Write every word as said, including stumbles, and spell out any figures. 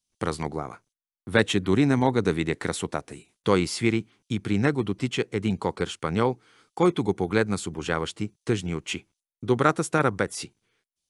празноглава. Вече дори не мога да видя красотата й. Той изсвири и при него дотича един кокер шпаньол, който го погледна с обожаващи, тъжни очи. Добрата стара Бетси,